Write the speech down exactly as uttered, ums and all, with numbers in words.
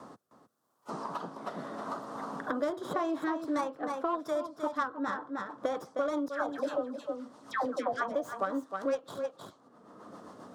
I'm going to show you how to make a folded pop-out map that will end like this one, which